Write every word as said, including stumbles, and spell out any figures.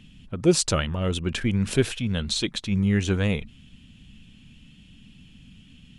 At this time I was between fifteen and sixteen years of age.